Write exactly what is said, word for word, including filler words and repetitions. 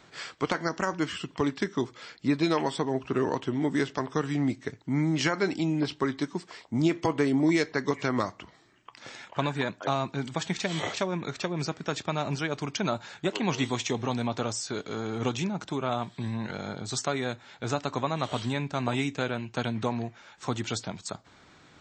Bo tak naprawdę wśród polityków jedyną osobą, którą o tym mówi, jest pan Korwin-Mikke. Żaden inny z polityków nie podejmuje tego tematu. Panowie, a właśnie chciałem, chciałem, chciałem zapytać pana Andrzeja Turczyna, jakie możliwości obrony ma teraz rodzina, która zostaje zaatakowana, napadnięta, na jej teren, teren domu wchodzi przestępca?